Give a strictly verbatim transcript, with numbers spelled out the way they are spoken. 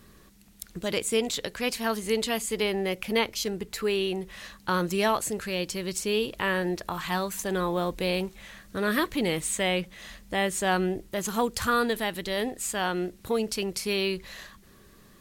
But it's in, Creative Health is interested in the connection between um, the arts and creativity and our health and our well-being and our happiness. So there's um, there's a whole ton of evidence um, pointing to